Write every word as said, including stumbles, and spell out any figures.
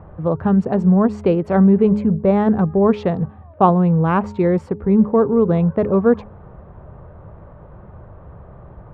comes as more states are moving to ban abortion following last year's Supreme Court ruling that overturned